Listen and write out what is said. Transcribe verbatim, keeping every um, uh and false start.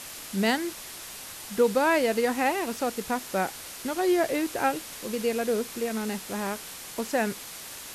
Men då började jag här och sa till pappa, nu röjer jag ut allt och vi delade upp Lena och Anette var här. Och sen